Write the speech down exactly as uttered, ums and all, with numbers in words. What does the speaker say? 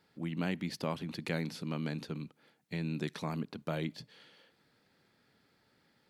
we may be starting to gain some momentum in the climate debate.